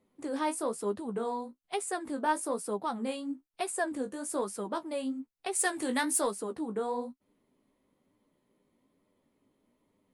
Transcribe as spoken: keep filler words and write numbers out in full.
Thứ hai xổ số Thủ Đô, exam thứ ba xổ số Quảng Ninh, exam thứ tư xổ số Bắc Ninh, exam thứ năm xổ số Thủ Đô.